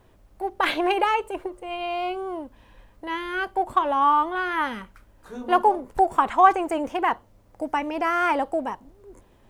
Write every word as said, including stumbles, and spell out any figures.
กูไปไม่ได้จริงๆนะกูขอร้องล่ะแล้วกูกูขอโทษจริงๆที่แบบกูไปไม่ได้แล้วกูแบบ